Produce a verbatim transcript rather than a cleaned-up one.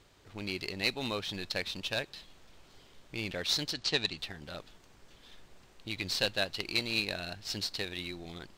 we need enable motion detection checked. We need our sensitivity turned up. You can set that to any uh, sensitivity you want.